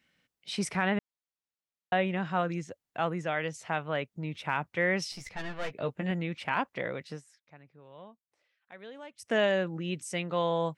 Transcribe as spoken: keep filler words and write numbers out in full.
She's kind of uh, you know how these all these artists have like new chapters. She's kind of like opened a new chapter, which is kind of cool. I really liked the lead single